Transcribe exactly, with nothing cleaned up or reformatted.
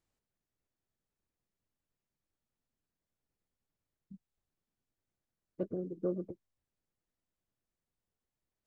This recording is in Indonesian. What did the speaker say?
Betul, betul, betul.